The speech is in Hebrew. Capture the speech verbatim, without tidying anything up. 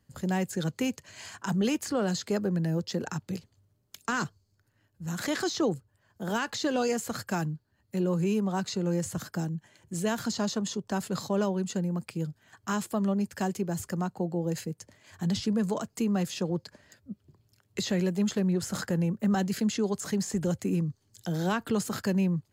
מבחינה יצירתית, אמליץ לו להשקיע במניות של אפל. אה, והכי חשוב, רק שלא יהיה שחקן. אלוהים, רק שלא יהיה שחקן. זה החשש המשותף לכל ההורים שאני מכיר. אף פעם לא נתקלתי בהסכמה כה גורפת. אנשים מבועטים מהאפשרות שהילדים שלהם יהיו שחקנים. הם מעדיפים שיהיו רוצחים סדרתיים. רק לא שחקנים.